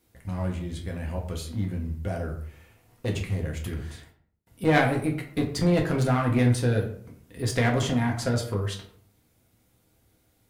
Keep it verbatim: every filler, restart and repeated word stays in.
Technology is going to help us even better educate our students. Yeah, it, it, to me it comes down again to establishing access first,